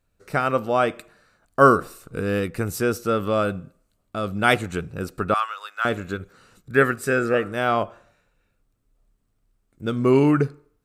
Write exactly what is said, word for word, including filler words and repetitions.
kind of like Earth. It consists of uh, of nitrogen. It's predominantly nitrogen. The difference is right now, the moon